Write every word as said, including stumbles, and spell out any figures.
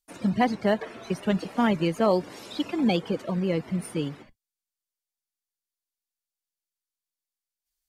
Competitor, she's twenty-five years old, she can make it on the open sea.